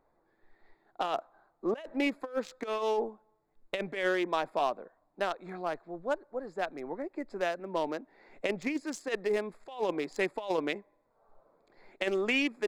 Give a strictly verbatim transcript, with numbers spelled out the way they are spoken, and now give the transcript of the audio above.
Uh, let me first go and bury my father. Now, you're like, well, what, what does that mean? We're going to get to that in a moment. And Jesus said to him, follow me. Say, follow me. And leave the